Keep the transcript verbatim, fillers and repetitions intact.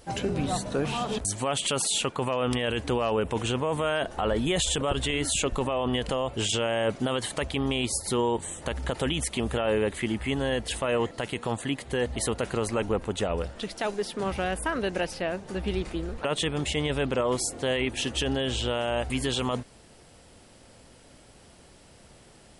Oczywistość. Zwłaszcza zszokowały mnie rytuały pogrzebowe, ale jeszcze bardziej zszokowało mnie to, że nawet w takim miejscu, w tak katolickim kraju jak Filipiny, trwają takie konflikty i są tak rozległe podziały. Czy chciałbyś może sam wybrać się do Filipin? Raczej bym się nie wybrał z tej przyczyny, że widzę, że ma